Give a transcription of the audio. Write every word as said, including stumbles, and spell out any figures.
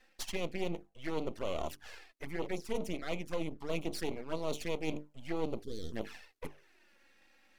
champion, you're in the playoff. If you're a Big Ten team, I can tell you blanket statement, one loss champion, you're in the playoff.